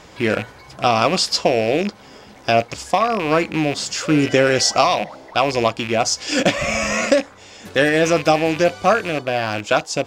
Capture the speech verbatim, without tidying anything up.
here. Uh, I was told that at the far rightmost tree there is... Oh, that was a lucky guess. There is a double dip partner badge. That's a